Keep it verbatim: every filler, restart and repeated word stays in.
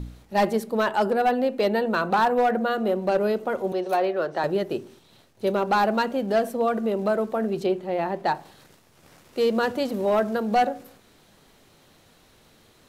રાજેશ કુમાર અગ્રવાલની પેનલમાં બાર વોર્ડમાં મેમ્બરોએ પણ ઉમેદવારી નોંધાવી હતી, જેમાં બારમાંથી દસ વોર્ડ મેમ્બરો પણ વિજયી થયા હતા। તેમાંથી જ વોર્ડ નંબર